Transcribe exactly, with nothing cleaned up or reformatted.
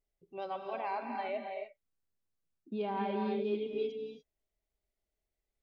meu namorado na época. E aí ele me